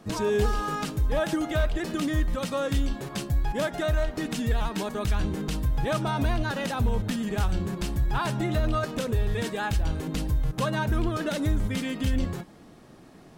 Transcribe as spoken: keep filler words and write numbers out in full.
Se edu get tungi togoi ye kere biti amodokan ye mamengare da mopira atile ngotone lejata konya dumu da ngisirigini